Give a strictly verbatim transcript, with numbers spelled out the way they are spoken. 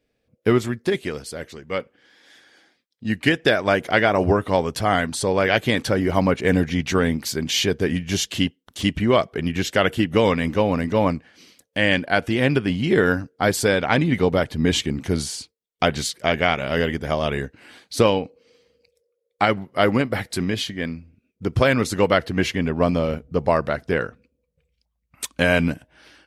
It was ridiculous, actually. But you get that, like, I got to work all the time. So, like, I can't tell you how much energy drinks and shit that you just keep keep you up. And you just got to keep going and going and going. And at the end of the year, I said, I need to go back to Michigan because I just, I got to, I got to get the hell out of here. So I I went back to Michigan. The plan was to go back to Michigan to run the, the bar back there. And